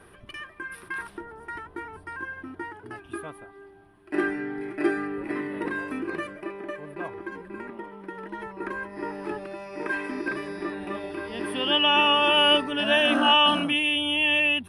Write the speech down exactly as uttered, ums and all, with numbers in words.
na kisasa. Sur la gulle dei han bit